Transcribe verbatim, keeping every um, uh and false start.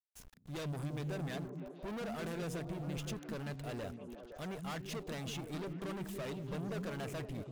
या मोहिमेदरम्यान पुनर्आढाव्यासाठी निश्चित करण्यात आल्या आणि आठशे त्र्याऐंशी इलेक्ट्रॉनिक फाईल बंद करण्यासाठी